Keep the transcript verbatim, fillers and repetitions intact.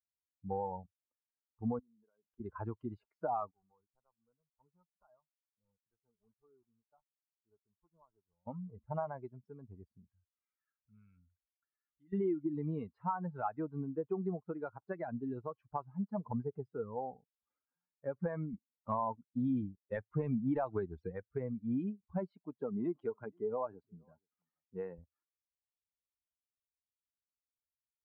뭐 부모님들끼리 가족끼리 식사하고 뭐 이렇게 하다 보면은 정신없이 가요. 네. 그래서 오늘 토요일이니까 이거 좀 소중하게 좀 예 편안하게 좀 쓰면 되겠습니다. 음. 일이육일 님이 차 안에서 라디오 듣는데 쫑디 목소리가 갑자기 안 들려서 주파수 한참 검색했어요. 에프엠 어 이, 에프엠이라고 해 줬어요. 에프엠이 팔십구 점 일 기억할게요 하셨습니다. 예.